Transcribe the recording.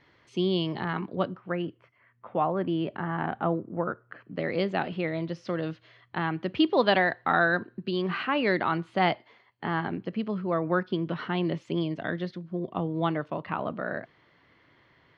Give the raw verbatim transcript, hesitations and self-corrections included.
seeing um, what great quality uh, a work there is out here, and just sort of um, the people that are are being hired on set, um, the people who are working behind the scenes are just w- a wonderful caliber.